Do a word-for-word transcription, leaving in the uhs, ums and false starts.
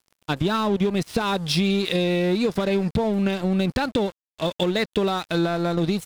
di audio, messaggi. Eh, io farei un po' un, un intanto ho, ho letto la, la, la notizia